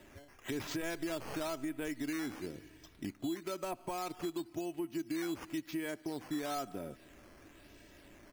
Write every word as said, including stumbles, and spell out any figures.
recebe a chave da igreja e cuida da parte do povo de Deus que te é confiada.